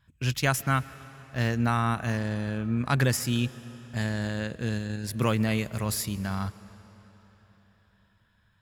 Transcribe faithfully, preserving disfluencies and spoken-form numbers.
rzecz jasna na agresji zbrojnej Rosji na